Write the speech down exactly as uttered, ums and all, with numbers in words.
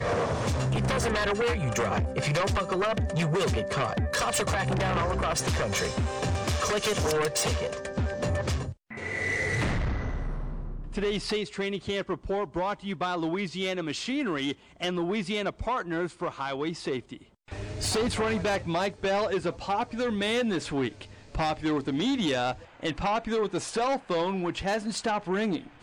It doesn't matter where you drive. If you don't buckle up, you will get caught. Cops are cracking down all across the country. Click it or ticket. Today's SACE Training Camp Report brought to you by Louisiana Machinery and Louisiana Partners for Highway Safety. SACE running back Mike Bell is a popular man this week. Popular with the media and popular with the cell phone, which hasn't stopped ringing.